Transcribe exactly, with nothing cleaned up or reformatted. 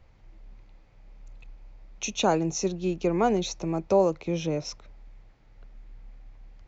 чучалин сергей германович стоматолог ижевск